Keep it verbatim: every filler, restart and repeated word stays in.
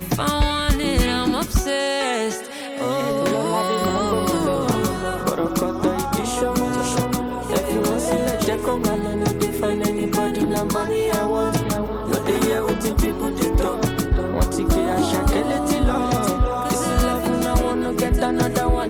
If I want it, I'm obsessed. Oh. Find anybody, no money I want. No they hear what the people they talk. Want to get a shackle, it's long. This is love and I wanna get another one.